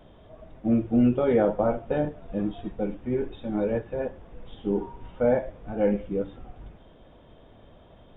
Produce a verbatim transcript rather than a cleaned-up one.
Un punto y aparte en su perfil se merece su fe religiosa.